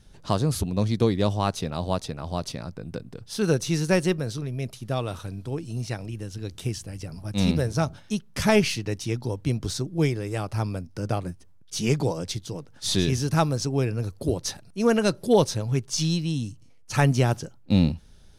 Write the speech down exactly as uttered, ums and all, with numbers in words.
好像什么东西都一定要花钱啊花钱啊花钱啊等等的。是的，其实在这本书里面提到了很多影响力的这个 case 来讲的话、嗯、基本上一开始的结果并不是为了要他们得到的结果而去做的，是其实他们是为了那个过程，因为那个过程会激励参加者。嗯，